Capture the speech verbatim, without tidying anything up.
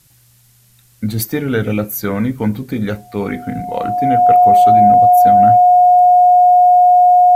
Gestire le relazioni con tutti gli attori coinvolti nel percorso di innovazione.